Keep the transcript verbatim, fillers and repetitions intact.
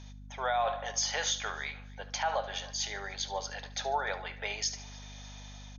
Throughout its history, the television series was editorially based